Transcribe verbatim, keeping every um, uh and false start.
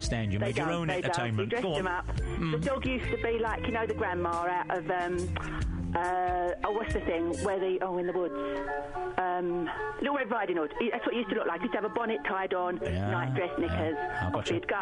Stand you made your own entertainment. Dressed him up. Mm. The dog used to be like, you know, the grandma out of um, uh, oh, what's the thing where the oh in the woods, um, Little Red Riding Hood. That's what he used to look like. He used to have a bonnet tied on, yeah, nice dress knickers. Yeah, I got you. He'd go